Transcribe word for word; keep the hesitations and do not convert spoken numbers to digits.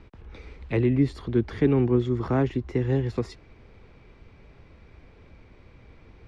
Elle illustre de très nombreux ouvrages littéraires et scientifiques.